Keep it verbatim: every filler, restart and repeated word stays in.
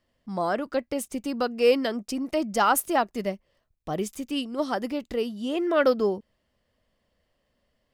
ಮಾರುಕಟ್ಟೆ ಸ್ಥಿತಿ ಬಗ್ಗೆ ನಂಗ್ ಚಿಂತೆ ಜಾಸ್ತಿ ಆಗ್ತಿದೆ. ಪರಿಸ್ಥಿತಿ ಇನ್ನೂ ಹದಗೆಟ್ರೆ ಏನ್ಮಾಡೋದು?